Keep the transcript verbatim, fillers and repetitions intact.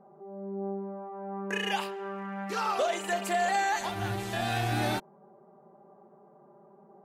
Dois